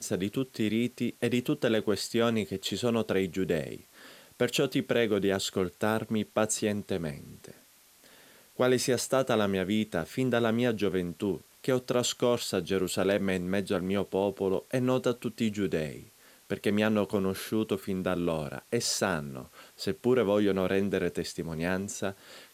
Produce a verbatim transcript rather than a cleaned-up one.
di tutti i riti e di tutte le questioni che ci sono tra i giudei, perciò ti prego di ascoltarmi pazientemente. Quale sia stata la mia vita fin dalla mia gioventù, che ho trascorsa a Gerusalemme in mezzo al mio popolo, è nota a tutti i giudei, perché mi hanno conosciuto fin da allora e sanno, seppure vogliono rendere testimonianza,